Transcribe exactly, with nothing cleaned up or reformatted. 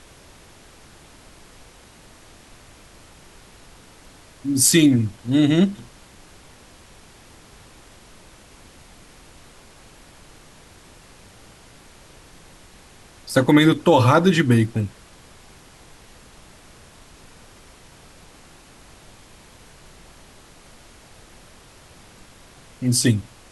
Sim. Uhum. Você tá comendo torrada de bacon. Sim.